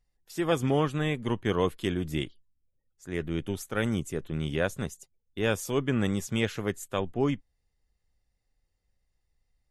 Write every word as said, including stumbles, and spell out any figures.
всевозможные группировки людей. Следует устранить эту неясность и особенно не смешивать с толпой